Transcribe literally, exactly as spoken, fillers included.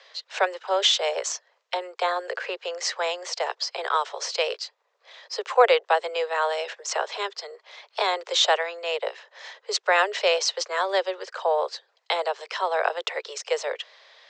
from the post-chaise and down the creeping, swaying steps in awful state, supported by the new valet from Southampton and the shuddering native, whose brown face was now livid with cold and of the color of a turkey's gizzard.